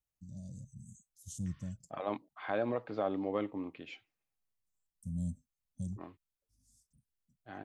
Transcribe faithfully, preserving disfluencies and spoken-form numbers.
لا يعني في الشغل بتاعك؟ انا حاليا مركز على الموبايل كوميونيكيشن. تمام. حلو. يعني